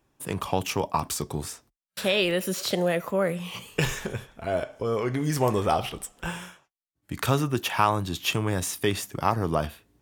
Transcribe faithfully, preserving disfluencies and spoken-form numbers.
and cultural obstacles. Hey, this is Chinwe Corey. All right, well, we'll use one of those options. Because of the challenges Chinwe has faced throughout her life,